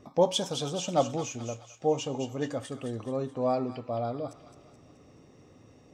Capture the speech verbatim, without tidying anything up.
Απόψε θα σας δώσω ένα μπούσουλα πώς εγώ βρήκα αυτό το υγρό ή το άλλο ή το παράλληλο.